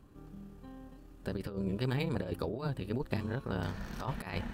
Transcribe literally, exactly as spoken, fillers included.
Tại vì thường những cái máy mà đời cũ á, thì cái bút cam rất là khó cài.